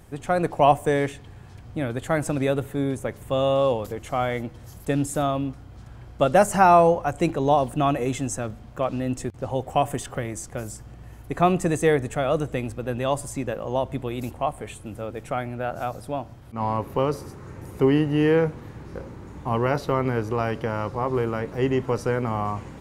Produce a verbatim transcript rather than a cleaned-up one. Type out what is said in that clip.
They're trying the crawfish, you know, they're trying some of the other foods like pho, or they're trying dim sum. But that's how I think a lot of non-Asians have gotten into the whole crawfish craze, because they come to this area to try other things, but then they also see that a lot of people are eating crawfish, and so they're trying that out as well. In our first three years, our restaurant is like uh, probably like eighty percent are